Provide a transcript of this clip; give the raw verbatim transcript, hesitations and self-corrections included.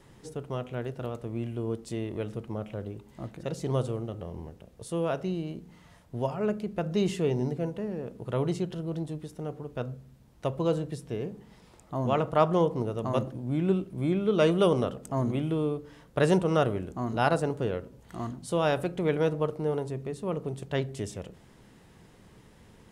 తోటి మాట్లాడి తర్వాత వీళ్ళు వచ్చి వీళ్ళతోటి మాట్లాడి సరే సినిమా చూడండి అన్నాం అనమాట. సో అది వాళ్ళకి పెద్ద ఇష్యూ అయింది. ఎందుకంటే ఒక రౌడీ షీటర్ గురించి చూపిస్తున్నప్పుడు పెద్ద తప్పుగా చూపిస్తే వాళ్ళ ప్రాబ్లం అవుతుంది కదా. బట్ వీళ్ళు వీళ్ళు లైవ్లో ఉన్నారు, వీళ్ళు ప్రజెంట్ ఉన్నారు, వీళ్ళు లారా చనిపోయాడు. సో ఆ ఎఫెక్ట్ వీళ్ళ మీద పడుతుందేమో అని చెప్పేసి వాళ్ళు కొంచెం టైట్ చేశారు.